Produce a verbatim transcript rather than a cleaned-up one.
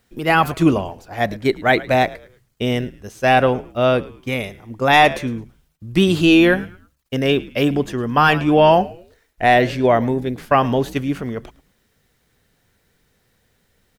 me down for too long. So I had to get right back in the saddle again. I'm glad to be here and a- able to remind you all as you are moving from, most of you from your